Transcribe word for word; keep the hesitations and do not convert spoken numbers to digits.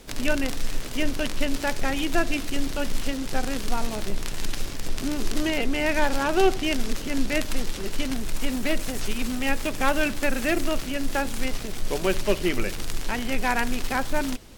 ciento ochenta caídas y ciento ochenta resbalones. Me, me he agarrado cien, cien veces, cien, cien veces y me ha tocado el perder doscientas veces. ¿Cómo es posible? Al llegar a mi casa